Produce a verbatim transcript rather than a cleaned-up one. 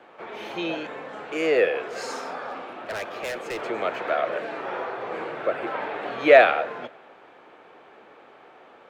He is, and I can't say too much about it, but he, yeah.